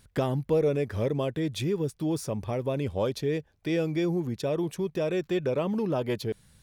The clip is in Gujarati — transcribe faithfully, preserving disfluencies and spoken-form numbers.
કામ પર અને ઘર માટે જે વસ્તુઓ સંભાળવાની હોય છે તે અંગે હું વિચારું છું ત્યારે તે ડરામણું લાગે છે.